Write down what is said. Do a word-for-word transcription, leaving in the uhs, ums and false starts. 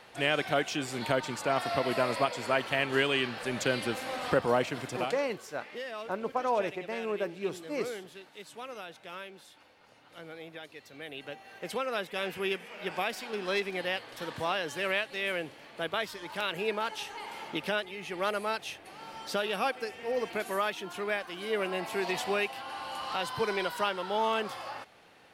Now the coaches and coaching staff have probably done as much as they can really in, in terms of preparation for today. Potenza, hanno parole che vengono da Dio stesso. It's one of those games, and you don't get to many, but it's one of those games where you're, you're basically leaving it out to the players. They're out there and they basically can't hear much. You can't use your runner much. So you hope that all the preparation throughout the year and then through this week has put them in a frame of mind